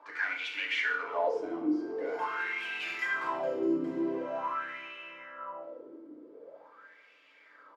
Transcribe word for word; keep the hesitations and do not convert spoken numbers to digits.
to kind of just make sure that it all sounds good.